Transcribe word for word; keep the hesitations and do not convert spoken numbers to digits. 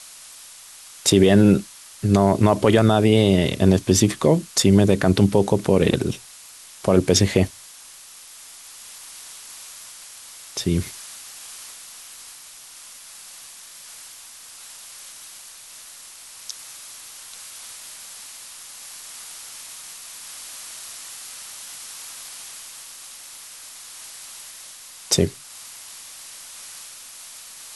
Si bien no, no apoyo a nadie en específico, sí me decanto un poco por el, por el P S G. Sí. Sí.